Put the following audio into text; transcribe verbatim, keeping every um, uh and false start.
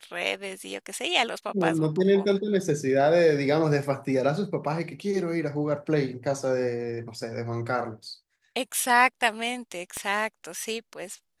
redes y yo qué sé, y a los No, papás un no tienen poco. tanta necesidad de, digamos, de fastidiar a sus papás y que quiero ir a jugar Play en casa de, no sé, de Juan Carlos. Exactamente, exacto, sí, pues